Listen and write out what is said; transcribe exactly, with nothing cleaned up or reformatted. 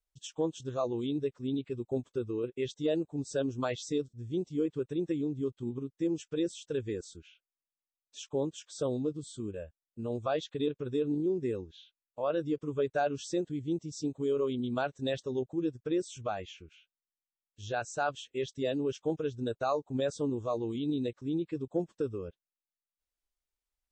Descontos de Halloween da Clínica do Computador. Este ano começamos mais cedo, de vinte e oito a trinta e um de outubro, temos preços travessos. Descontos que são uma doçura. Não vais querer perder nenhum deles. Hora de aproveitar os cento e vinte e cinco euros e mimar-te nesta loucura de preços baixos. Já sabes, este ano as compras de Natal começam no Halloween e na Clínica do Computador.